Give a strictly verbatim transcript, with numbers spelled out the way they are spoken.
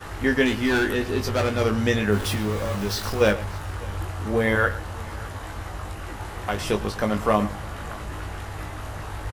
you're going to hear, it, it's about another minute or two of this clip where Ice Shield was coming from.